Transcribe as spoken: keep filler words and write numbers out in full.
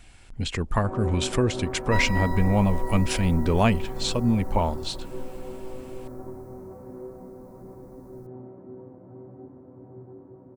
Mister Parker, whose first expression had been one of unfeigned delight, suddenly paused.